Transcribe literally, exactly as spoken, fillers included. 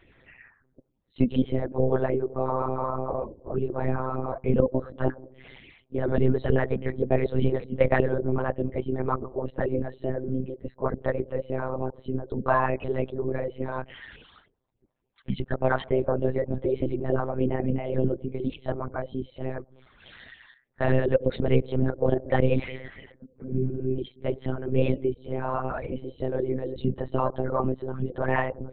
sügise poole juba oli vaja elukohta ja me olime sellega ikkagi päris usinasti tegelenud. Ma mäletan, käisime emaga koos Tallinnas mingites korterites ja vaatasime tube kellegi juures ja niisugune paras teekond oli, et noh, teise linna elama minemine ei olnud kõige lihtsam, aga siis äh, lõpuks me leidsime korteri, mis täitsa meeldis ja, ja siis seal oli veel süntesaator, aga mõtlesin, et on nii tore, et noh,